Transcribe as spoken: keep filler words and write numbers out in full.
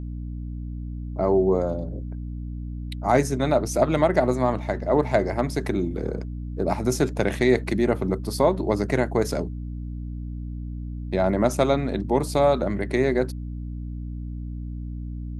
او آه، عايز ان انا بس قبل ما ارجع لازم اعمل حاجه. اول حاجه همسك ال... الاحداث التاريخيه الكبيره في الاقتصاد واذاكرها كويس قوي. يعني مثلا البورصه الامريكيه جت